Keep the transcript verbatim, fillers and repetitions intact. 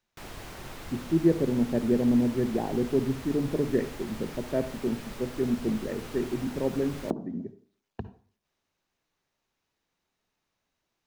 Chi studia per una carriera manageriale può gestire un progetto, interfacciarsi con situazioni complesse e di problem solving.